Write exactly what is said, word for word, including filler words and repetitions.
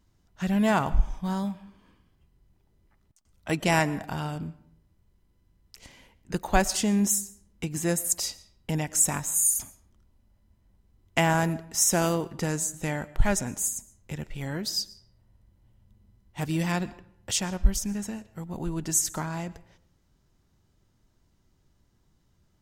I don't know. Well, again, um, the questions exist in excess, and so does their presence, it appears. Have you had a shadow person visit, or what we would describe